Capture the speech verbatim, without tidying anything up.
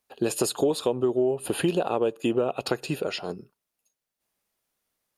lässt das Großraumbüro für viele Arbeitgeber attraktiv erscheinen.